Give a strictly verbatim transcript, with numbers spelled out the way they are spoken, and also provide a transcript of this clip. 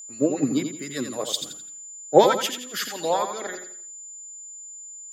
ему не переносны. Очень уж много рыб.